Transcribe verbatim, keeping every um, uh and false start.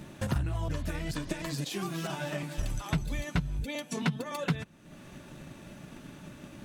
I know the things, the things that you like. I whip, whip from rolling.